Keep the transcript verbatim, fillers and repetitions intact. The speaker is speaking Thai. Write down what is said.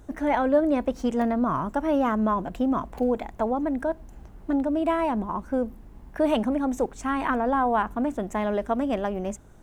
เคยเอาเรื่องนี้ไปคิดแล้วนะหมอก็พยายามมองแบบที่หมอพูดอะแต่ว่ามันก็มันก็ไม่ได้อะหมอคือคือเห็นเขามีความสุขใช่เอาแล้วเราอะเขาไม่สนใจเราเลยเขาไม่เห็นเราอยู่ใน